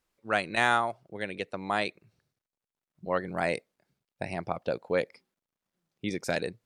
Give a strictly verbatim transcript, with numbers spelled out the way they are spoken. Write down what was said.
right now. We're going to get the mic. Morgan Wright. The hand popped up quick. He's excited.